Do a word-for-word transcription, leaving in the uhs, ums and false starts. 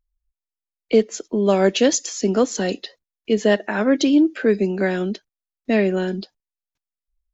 Its largest single site is at Aberdeen Proving Ground, Maryland.